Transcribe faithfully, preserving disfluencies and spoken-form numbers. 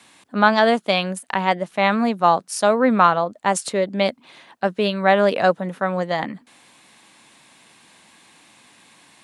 Among other things, I had the family vault so remodeled as to admit of being readily opened from within.